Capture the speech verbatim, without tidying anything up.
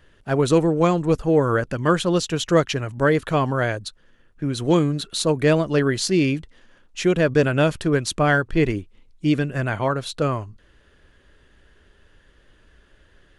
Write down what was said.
I was overwhelmed with horror at the merciless destruction of brave comrades, whose wounds, so gallantly received, should have been enough to inspire pity, even in a heart of stone.